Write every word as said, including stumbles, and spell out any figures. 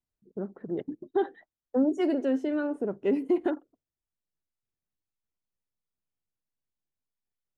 그렇군요. 음식은 좀 실망스럽겠네요.